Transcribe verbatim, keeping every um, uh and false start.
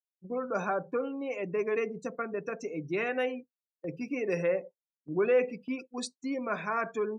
ngulɗo haa tolni e degereji capanɗe tati e jeenayi e kikiiɗe hee nguleeki ki ustiima haa tolni